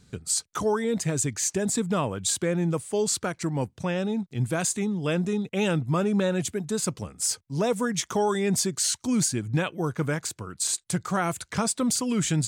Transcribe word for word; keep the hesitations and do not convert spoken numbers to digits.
Corient has extensive knowledge spanning the full spectrum of planning, investing, lending, and money management disciplines. Leverage Corient's exclusive network of experts to craft custom solutions